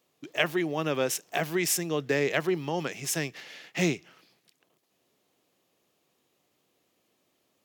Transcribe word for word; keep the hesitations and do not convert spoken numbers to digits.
every one of us, every single day, every moment. He's saying, hey,